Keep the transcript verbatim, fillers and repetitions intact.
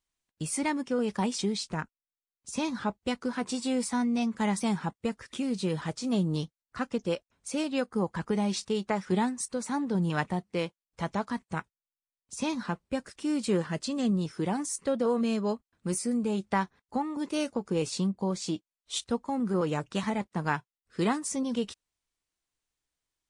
イスラム教へ改宗した。せんはっぴゃくはちじゅうさんねんからせんはっぴゃくきゅうじゅうはちねんにかけて勢力を拡大していたフランスとさんどにわたって戦った。せんはっぴゃくきゅうじゅうはちねんにフランスと同盟を結んでいたコング帝国へ侵攻し、首都コングを焼き払ったが、フランスに撃